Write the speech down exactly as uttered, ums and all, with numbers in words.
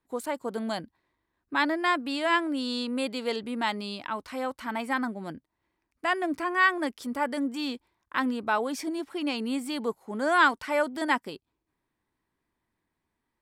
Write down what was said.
खौ सायख'दोंमोन, मानोना बेयो आंनि मेडिवेल बीमानि आवथायाव थानाय जानांगौमोन। दा नोंथाङा आंनो खिन्थादों दि आंनि बावैसोनि फैनायनि जेबोखौनो आवथायाव दोनाखै।